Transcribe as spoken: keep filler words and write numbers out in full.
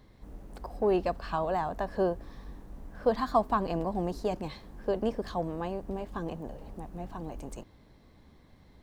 คุยกับเขาแล้วแต่คือคือถ้าเขาฟังเอ็มก็คงไม่เครียดไงคือนี่คือเขาไม่ไม่ฟังเอ็มเลยแบบไม่ฟังเลยจริงๆ